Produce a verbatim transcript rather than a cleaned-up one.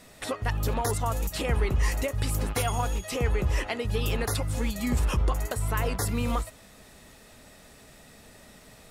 Clock that Jamal's hardly caring. They're pissed cause they're hardly tearing. And they ain't in the top three youth, but besides me must